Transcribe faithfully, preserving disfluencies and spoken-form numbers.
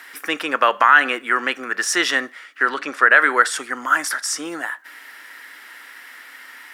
thinking about buying it, you're making the decision, you're looking for it everywhere, so your mind starts seeing that.